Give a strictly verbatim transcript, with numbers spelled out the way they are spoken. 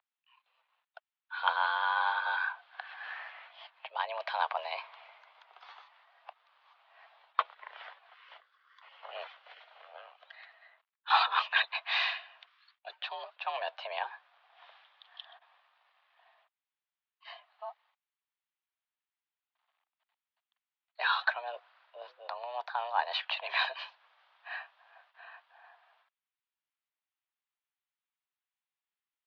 아, 좀 많이 못하나 보네. 응. 총, 총 몇 팀이야? 어? 야, 그러면 너무 못하는 거 아니야, 십 출이면?